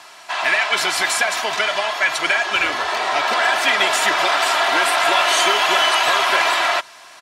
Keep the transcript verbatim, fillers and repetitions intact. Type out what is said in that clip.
And that was a successful bit of offense with that maneuver. Uh, Corey, that's a unique suplex. Wrist clutch suplex. Perfect.